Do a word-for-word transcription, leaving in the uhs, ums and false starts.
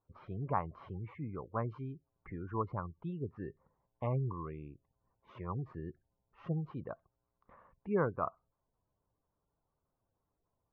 情感情绪有关系，比如说像第一个字 angry 形容词，生气的。第二个